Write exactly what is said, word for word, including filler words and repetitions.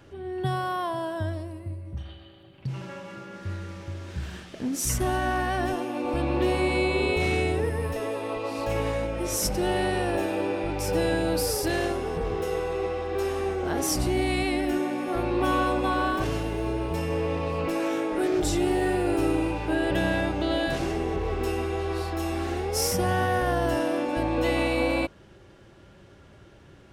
And seven years is still too soon. Last year of my life, when Jupiter blues, seventy.